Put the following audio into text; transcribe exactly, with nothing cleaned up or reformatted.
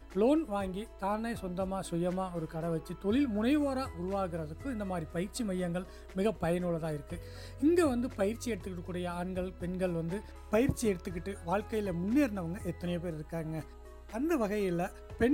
Loan வாங்கி தானே சொந்தமாக சுயமாக ஒரு கடை வச்சு தொழில் முனைவோராக உருவாகிறதுக்கும் இந்த மாதிரி பயிற்சி மையங்கள் மிக பயனுள்ளதாக இருக்குது. இங்கே வந்து பயிற்சி எடுத்துக்கிட்டக்கூடிய ஆண்கள் பெண்கள் வந்து பயிற்சி எடுத்துக்கிட்டு வாழ்க்கையில் முன்னேறினவங்க எத்தனையோ பேர் இருக்காங்க. அந்த வகையில் பெண்